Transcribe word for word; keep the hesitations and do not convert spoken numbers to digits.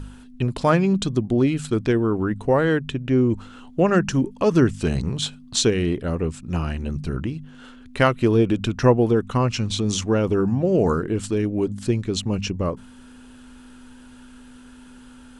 inclining to the belief that they were required to do one or two other things, say out of nine and thirty, calculated to trouble their consciences rather more if they would think as much about